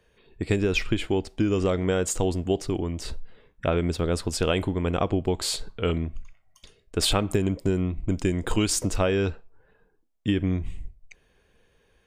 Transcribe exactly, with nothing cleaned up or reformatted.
Ihr kennt ja das Sprichwort, Bilder sagen mehr als tausend Worte und ja, wenn wir jetzt mal ganz kurz hier reingucken in meine Abo-Box, ähm, das Thumbnail nimmt, einen, nimmt den größten Teil eben